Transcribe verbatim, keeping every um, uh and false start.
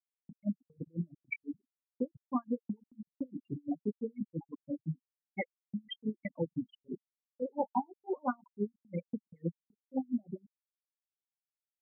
This project will continue to necessary implementation at Street and Open Street. It will also allow you to make repairs to some other